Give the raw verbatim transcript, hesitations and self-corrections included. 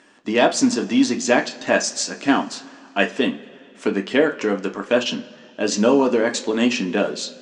The absence of these exact tests accounts, I think, for the character of the profession, as no other explanation does.